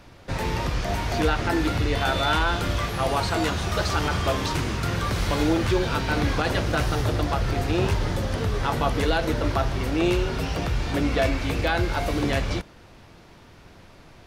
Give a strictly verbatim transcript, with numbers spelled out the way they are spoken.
Silakan dipelihara kawasan yang sudah sangat bagus ini. Pengunjung akan banyak datang ke tempat ini apabila di tempat ini menjanjikan atau menyajikan